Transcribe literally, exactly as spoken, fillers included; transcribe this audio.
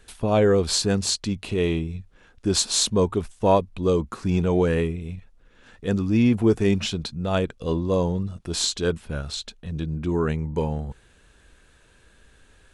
Fire of sense decay, this smoke of thought blow clean away, and leave with ancient night alone the steadfast and enduring bone.